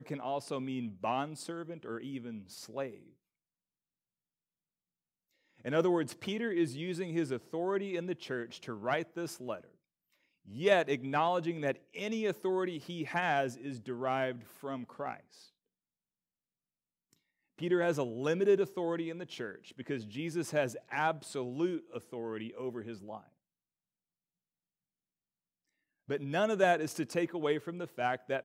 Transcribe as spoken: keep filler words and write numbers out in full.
can also mean bondservant or even slave. In other words, Peter is using his authority in the church to write this letter, yet acknowledging that any authority he has is derived from Christ. Peter has a limited authority in the church because Jesus has absolute authority over his life. But none of that is to take away from the fact that